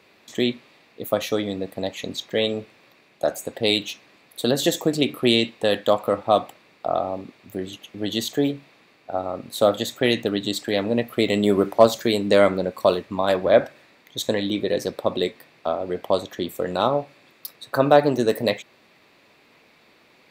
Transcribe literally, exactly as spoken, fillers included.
history. If I show you in the connection string, that's the page. So let's just quickly create the Docker Hub um, reg registry. Um, so I've just created the registry. I'm going to create a new repository in there. I'm going to call it my web. Just going to leave it as a public uh, repository for now. So come back into the connection.